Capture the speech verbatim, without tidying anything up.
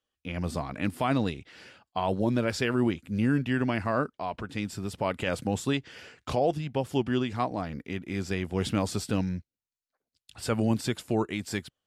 Amazon. And finally, uh, one that I say every week, near and dear to my heart, uh, pertains to this podcast mostly, call the Buffalo Beer League hotline. It is a voicemail system, seven one six, four eight six,